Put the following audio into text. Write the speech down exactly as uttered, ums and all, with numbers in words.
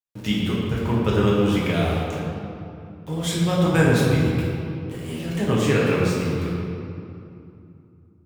Tito, per colpa della musica alta. Ho osservato bene Spinning. In realtà non si era travestito.